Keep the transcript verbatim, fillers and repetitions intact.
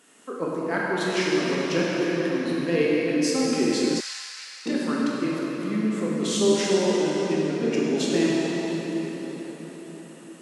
of the acquisition of objective income may, in some cases, be different if viewed from the social and individual standpoint.